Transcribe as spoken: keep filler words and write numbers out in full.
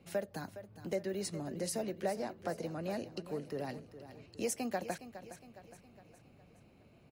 Oferta de turismo de sol y playa, patrimonial y cultural. Y es que en Cartagena